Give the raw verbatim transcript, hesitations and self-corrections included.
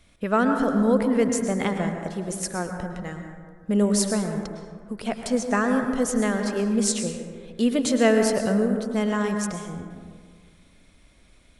Ivan felt more convinced than ever that he was Scarlet Pimpernel, Minor's friend, who kept his valiant personality a mystery even to those who owed their lives to him.